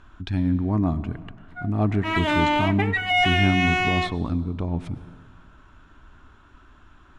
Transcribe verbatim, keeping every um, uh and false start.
contained one object, an object which was common to him with Russell and Godolphin.